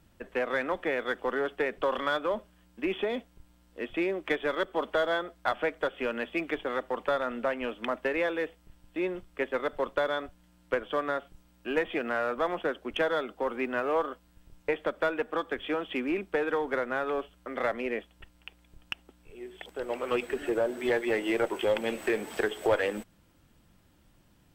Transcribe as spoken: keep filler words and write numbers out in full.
terreno que recorrió este tornado, dice, eh, sin que se reportaran afectaciones, sin que se reportaran daños materiales, sin que se reportaran personas lesionadas. Vamos a escuchar al coordinador estatal de Protección Civil, Pedro Granados Ramírez. Es un fenómeno ahí que se da el día de ayer aproximadamente en tres cuarenta.